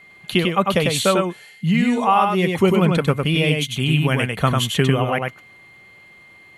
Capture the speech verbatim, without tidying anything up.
Okay, okay, so you are the equivalent of a P H D when it comes to elect-